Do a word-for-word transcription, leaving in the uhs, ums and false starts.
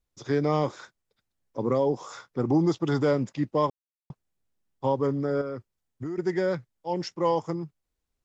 Renach, aber auch der Bundespräsident Guy Parmelin haben äh, würdige Ansprachen